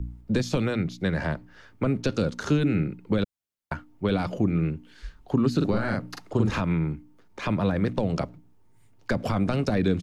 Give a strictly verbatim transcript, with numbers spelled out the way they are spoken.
dissonance เนี่ยนะฮะมันจะเกิดขึ้นเวลาเวลาคุณคุณรู้สึกว่าคุณทำทำอะไรไม่ตรงกับกับความตั้งใจเดิม